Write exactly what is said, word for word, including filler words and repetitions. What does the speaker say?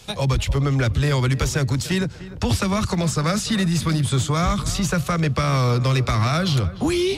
Oh bah tu peux même l'appeler, on va lui passer un coup de fil pour savoir comment ça va, s'il est disponible ce soir, si sa femme est pas dans les parages. Oui.